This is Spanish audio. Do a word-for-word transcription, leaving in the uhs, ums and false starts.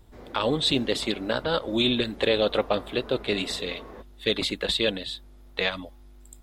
Aún sin decir nada, Will le entrega otro panfleto que dice: "Felicitaciones, te amo".